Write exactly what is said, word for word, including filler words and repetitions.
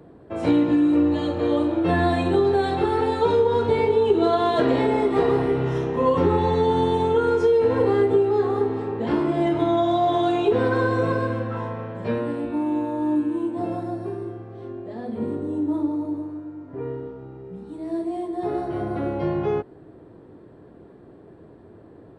自分がこんな色だから表には出れない。この路地裏には誰もいない。誰もいない。誰にも見られない。